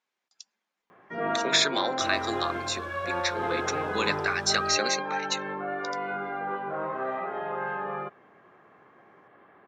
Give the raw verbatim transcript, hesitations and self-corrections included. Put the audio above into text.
同时茅台和郎酒并称为中国两大酱香型白酒。